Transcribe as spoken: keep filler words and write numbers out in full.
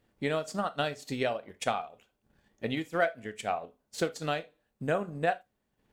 You know, it's not nice to yell at your child, and you threatened your child. So tonight, no net.